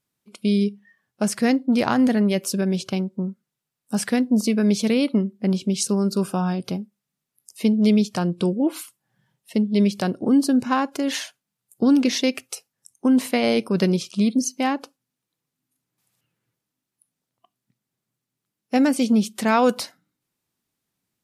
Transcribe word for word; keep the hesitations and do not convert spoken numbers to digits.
wie, was könnten die anderen jetzt über mich denken? Was könnten sie über mich reden, wenn ich mich so und so verhalte? Finden die mich dann doof? Finden die mich dann unsympathisch, ungeschickt, unfähig oder nicht liebenswert? Wenn man sich nicht traut,